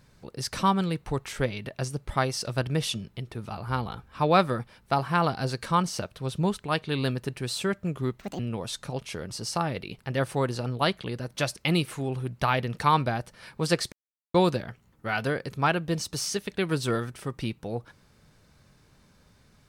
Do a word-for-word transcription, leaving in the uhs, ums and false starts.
is commonly portrayed as the price of admission into Valhalla. However, Valhalla as a concept was most likely limited to a certain group in Norse culture and society, and therefore it is unlikely that just any fool who died in combat was expected to go there. Rather, it might have been specifically reserved for people